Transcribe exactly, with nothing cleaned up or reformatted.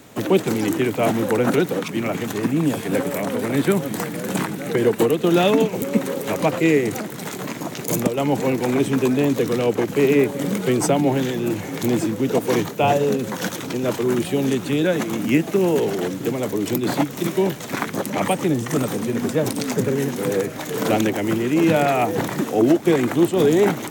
Por supuesto, el ministerio estaba muy por dentro de esto, vino la gente de línea, que es la que trabajó con ellos, pero por otro lado, capaz que cuando hablamos con el Congreso Intendente, con la O P P, pensamos en el, en el circuito forestal, en la producción lechera, y, y esto, el tema de la producción de cítricos, capaz que necesita una atención especial. Eh, plan de caminería o búsqueda incluso de